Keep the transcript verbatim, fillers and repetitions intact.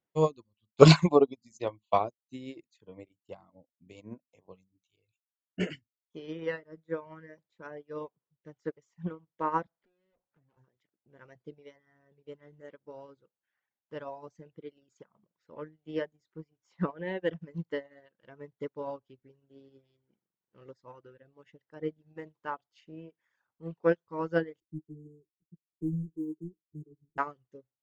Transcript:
Dopo tutto il lavoro che ci siam fatti, ce lo meritiamo ben e volentieri. Sì, hai ragione. Cioè io penso che se non parto, ehm, cioè veramente mi viene mi viene il nervoso, però sempre lì siamo. Soldi a disposizione veramente veramente pochi, quindi non lo so, dovremmo cercare di inventarci un qualcosa del tipo tanto.